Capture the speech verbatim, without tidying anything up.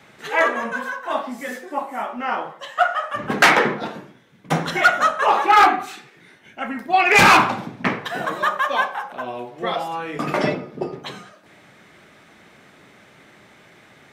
Everyone just fucking get the fuck out now. Get the fuck out! Every one of you! Oh, what the fuck? Oh, why?